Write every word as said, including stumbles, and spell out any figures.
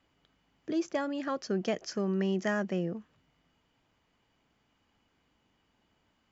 Please tell me how to get to Maida Vale.